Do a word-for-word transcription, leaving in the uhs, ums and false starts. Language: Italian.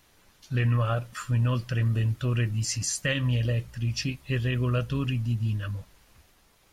Lenoir fu inoltre inventore di sistemi elettrici e regolatori di dinamo.